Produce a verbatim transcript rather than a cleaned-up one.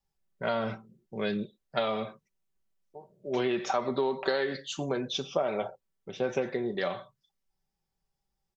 那我们呃，我我也差不多该出门吃饭了，我下次再跟你聊。